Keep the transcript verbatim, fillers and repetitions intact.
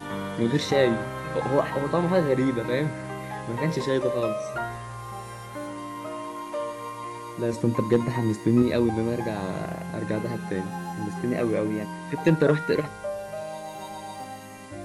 من غير شاي. هو هو طعمه حاجه غريبه فاهم، ما كانش شاي ده خالص. لا يا اسطى انت بجد حمستني قوي ان انا ارجع ارجع دهب تاني، حمستني قوي قوي يعني. كنت انت رحت رحت